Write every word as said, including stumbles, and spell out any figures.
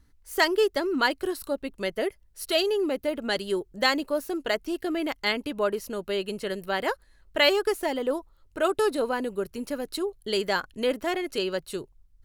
సంగీతం microscopic method, staining method మరియు దాని కోసం ప్రత్యేకమైన యాంటీబాడీస్ను ఉపయోగించడం ద్వారా ప్రయోగశాలలో ప్రోటోజోవాను గుర్తించవచ్చు లేదా నిర్ధారణ చేయవచ్చు.